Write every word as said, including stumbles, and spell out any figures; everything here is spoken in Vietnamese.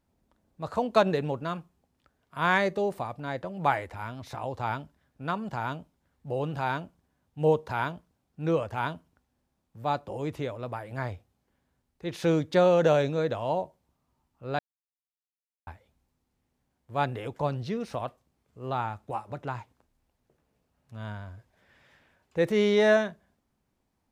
mà không cần đến một năm. Ai tu pháp này trong bảy tháng, sáu tháng, năm tháng, bốn tháng, một tháng, nửa tháng và tối thiểu là bảy ngày thì sự chờ đợi người đó là và nếu còn dư sót là quả bất lai. À, thế thì